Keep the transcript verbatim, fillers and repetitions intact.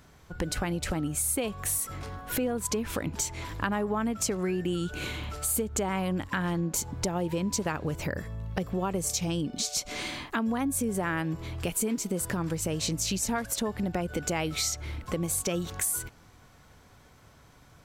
up in twenty twenty-six feels different, and I wanted to really sit down and dive into that with her. Like, what has changed? And when Suzanne gets into this conversation, she starts talking about the doubt, the mistakes,